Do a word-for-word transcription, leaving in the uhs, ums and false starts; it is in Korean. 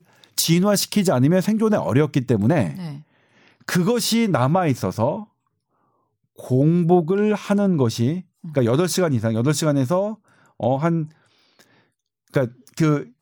진화시키지 않으면 생존에 어렵기 때문에 네. 그것이 남아 있어서 공복을 하는 것이 그러니까 여덟 시간 이상 여덟 시간에서 어 한 그러니까 그